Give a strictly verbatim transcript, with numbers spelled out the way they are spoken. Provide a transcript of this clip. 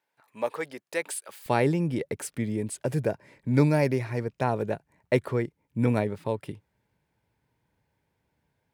ꯃꯈꯣꯏꯒꯤ tax ꯐꯥꯏꯂꯤꯡꯒꯤ experience ꯑꯗꯨꯗ ꯅꯨꯡꯉꯥꯏꯔꯦ ꯍꯥꯏꯕ ꯇꯥꯕꯗ ꯑꯩꯈꯣꯏ ꯅꯨꯡꯉꯥꯏꯕ ꯐꯥꯎꯈꯤ꯫